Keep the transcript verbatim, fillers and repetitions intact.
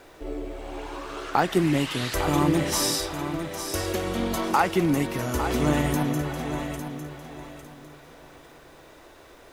I can make a promise, I can make a plan.